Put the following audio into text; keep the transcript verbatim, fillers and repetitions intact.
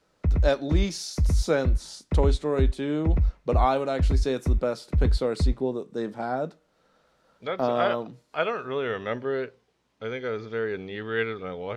at least since Toy Story two, but I would actually say it's the best Pixar sequel that they've had. That's um, I, I don't really remember it. I think I was very inebriated when I watched